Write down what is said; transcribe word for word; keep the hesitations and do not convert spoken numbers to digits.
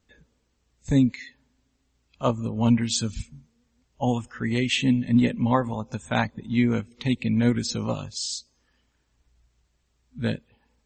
think of the wonders of all of creation and yet marvel at the fact that you have taken notice of us, that